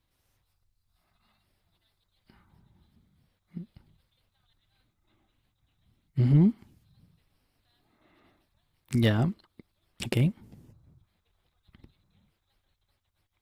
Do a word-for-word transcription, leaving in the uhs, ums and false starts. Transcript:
Ujú. Ya, ok.